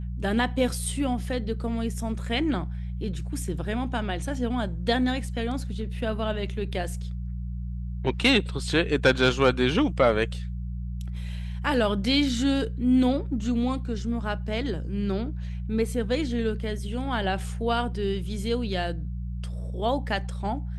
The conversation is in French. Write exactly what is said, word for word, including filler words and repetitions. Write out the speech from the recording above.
d'un aperçu, en fait, de comment ils s'entraînent et du coup, c'est vraiment pas mal. Ça, c'est vraiment la dernière expérience que j'ai pu avoir avec le casque. Ok, trop stylé. Et t'as déjà joué à des jeux ou pas avec? Alors, des jeux, non, du moins que je me rappelle, non. Mais c'est vrai que j'ai eu l'occasion à la foire de Visé où il y a trois ou quatre ans